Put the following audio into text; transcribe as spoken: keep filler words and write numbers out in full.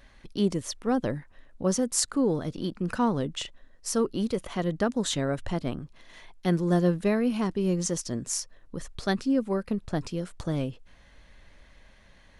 Edith's brother was at school at Eton College, so Edith had a double share of petting, and led a very happy existence, with plenty of work and plenty of play.